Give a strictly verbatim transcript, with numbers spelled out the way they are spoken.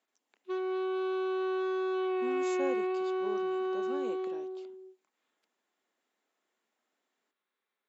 малышарики сборник давай играть